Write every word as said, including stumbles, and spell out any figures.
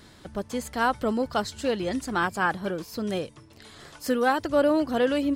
पच्चीस का प्रमुख अस्ट्रेलियन समाचारहरू सुन्ने। सुरुवात गरौं घरेलु हिम